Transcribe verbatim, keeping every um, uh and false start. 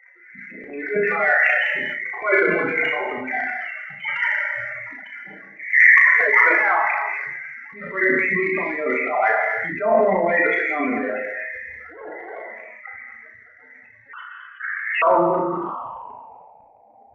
你跟他快乐不知道怎么样。Hey, but now, bring your feet on the other side. You don't want to lay the stone in there. Oh.